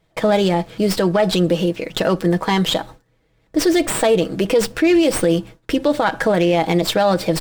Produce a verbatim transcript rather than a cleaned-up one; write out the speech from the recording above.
Keleria used a wedging behavior to open the clamshell. This was exciting because previously, people thought Keleria and its relatives